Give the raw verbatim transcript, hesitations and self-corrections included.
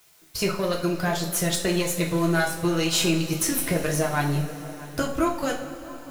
Психологам кажется, что если бы у нас было еще и медицинское образование, то проку от